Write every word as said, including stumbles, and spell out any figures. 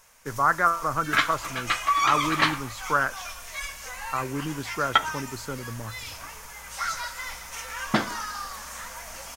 if I got one hundred customers, I wouldn't even scratch, I wouldn't even scratch twenty percent of the market.